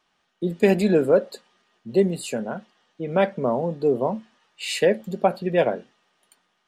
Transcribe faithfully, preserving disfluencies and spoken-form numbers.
Il perdit le vote, démissionna et McMahon devint chef du Parti libéral.